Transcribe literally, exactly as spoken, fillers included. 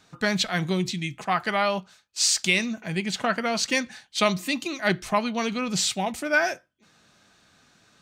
Bench, I'm going to need crocodile skin. I think it's crocodile skin. So I'm thinking I probably want to go to the swamp for that.